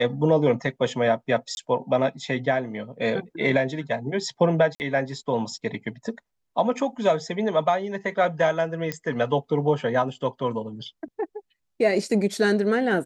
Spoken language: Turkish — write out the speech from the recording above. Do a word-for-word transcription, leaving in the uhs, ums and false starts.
E, bunalıyorum tek başıma yap yap spor bana şey gelmiyor. E, eğlenceli gelmiyor. Sporun bence eğlencesi de olması gerekiyor bir tık. Ama çok güzel, sevindim. Ben yine tekrar bir değerlendirmeyi isterim. Ya doktoru boş ver. Yanlış doktor da olabilir. Ya işte güçlendirmen lazım.